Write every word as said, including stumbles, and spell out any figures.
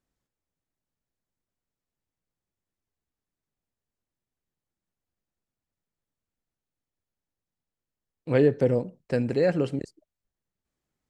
Oye, pero ¿tendrías los mismos?